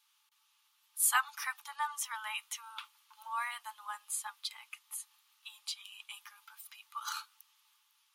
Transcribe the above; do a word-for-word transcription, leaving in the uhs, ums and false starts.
Some cryptonyms relate to more than one subject, for example, a group of people.